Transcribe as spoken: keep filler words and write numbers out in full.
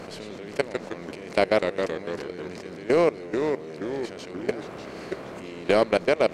con que está a cargo del Ministerio del Interior, de la seguridad, y le va a plantear la